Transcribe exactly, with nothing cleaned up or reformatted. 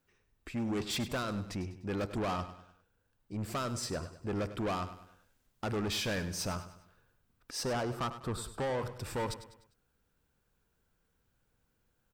più eccitanti della tua infanzia, della tua adolescenza. Se hai fatto sport, forse